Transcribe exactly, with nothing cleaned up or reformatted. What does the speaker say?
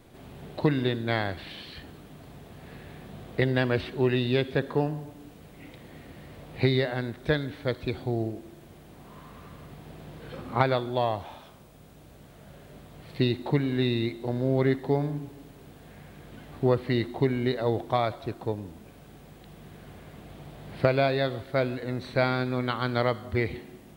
كل الناس إن مسؤوليتكم هي أن تنفتحوا على الله في كل أموركم وفي كل أوقاتكم، فلا يغفل إنسان عن ربه